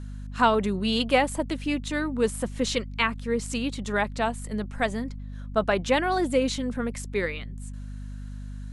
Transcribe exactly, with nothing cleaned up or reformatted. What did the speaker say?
How do we guess at the future with sufficient accuracy to direct us in the present, but by generalization from experience?